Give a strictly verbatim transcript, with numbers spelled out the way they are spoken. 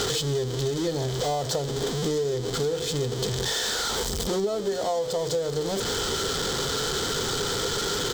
kırk yedi, yine artan bir kırk yedi. Bunlar bir alt alta yazılır.